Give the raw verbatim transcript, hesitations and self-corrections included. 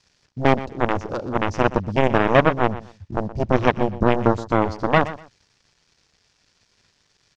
meant when, was, uh, when I said at the beginning that I love it when, when people help me bring those stories to life.